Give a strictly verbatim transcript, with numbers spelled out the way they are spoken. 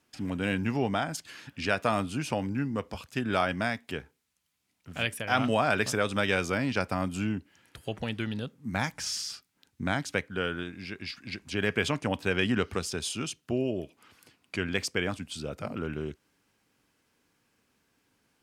Ils m'ont donné un nouveau masque. J'ai attendu, ils sont venus me porter l'iMac à, à moi, à l'extérieur ouais. du magasin. J'ai attendu... trois virgule deux minutes. Max. Max. Fait que le, le, je, je, j'ai l'impression qu'ils ont travaillé le processus pour que l'expérience utilisateur... Le, le...